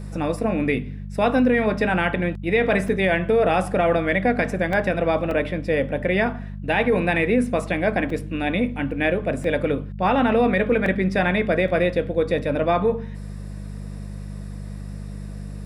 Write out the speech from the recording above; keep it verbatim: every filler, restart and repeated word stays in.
అవసరం ఉంది. స్వాతంత్ర్యం వచ్చిన నాటి నుంచి ఇదే పరిస్థితి అంటూ రాసుకు రావడం వెనుక ఖచ్చితంగా చంద్రబాబును రక్షించే ప్రక్రియ దాగి ఉందనేది స్పష్టంగా కనిపిస్తుందని అంటున్నారు పరిశీలకులు. పాలనలో మెరుపులు మెరిపించానని పదే పదే చెప్పుకొచ్చే చంద్రబాబు